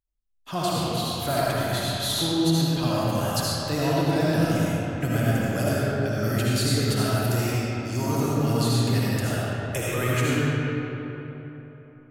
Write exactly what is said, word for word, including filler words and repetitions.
Hospitals, factories, schools, and power plants, they all depend on you. No matter the weather, emergency, or time of day, you're the ones who get it done. At Granger,